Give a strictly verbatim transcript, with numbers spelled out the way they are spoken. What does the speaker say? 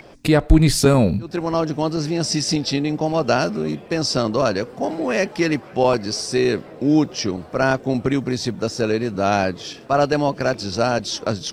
que a punição. O Tribunal de Contas vinha se sentindo incomodado e pensando, olha, como é que ele pode ser útil para cumprir o princípio da celeridade, para democratizar as discussões